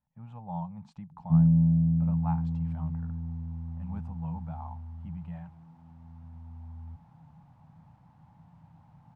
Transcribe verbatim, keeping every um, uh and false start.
It was a long and steep climb, but at last he found her, and with a low bow, he began.